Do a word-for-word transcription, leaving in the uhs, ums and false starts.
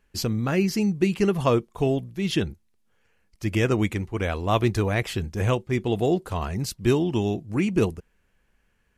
this amazing beacon of hope called Vision. Together we can put our love into action to help people of all kinds build or rebuild them.